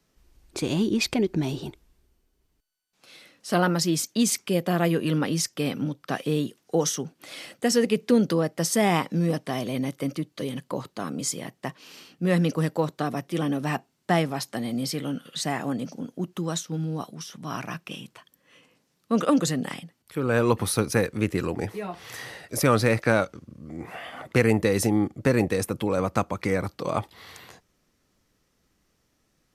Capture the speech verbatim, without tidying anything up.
Se ei iskenyt meihin. Salama siis iskee tai raju ilma iskee, mutta ei osu. Tässä jotenkin tuntuu, että sää myötäilee näiden tyttöjen kohtaamisia, että myöhemmin kun he kohtaavat, tilanne on vähän päinvastainen, niin silloin sää on niin kuin utua, sumua, usvaa, rakeita. Onko, onko se näin? Kyllä, ja lopussa se vitilumi. Joo. Se on se ehkä perinteisin, perinteistä tuleva tapa kertoa.